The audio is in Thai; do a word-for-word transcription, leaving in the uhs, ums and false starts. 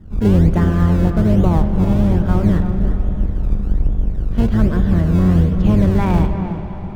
เปลี่ยนจานแล้วก็ไปบอกแม่เขาน่ะให้ทำอาหารใหม่แค่นั้นแหละ